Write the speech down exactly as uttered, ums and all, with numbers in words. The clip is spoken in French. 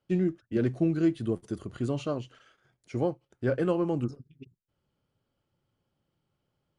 continue. Il y a les congrès qui doivent être pris en charge. Tu vois? Il y a énormément de...